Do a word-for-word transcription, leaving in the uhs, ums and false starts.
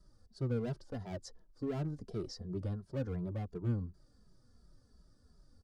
So they left the hats, flew out of the case, and began fluttering about the room.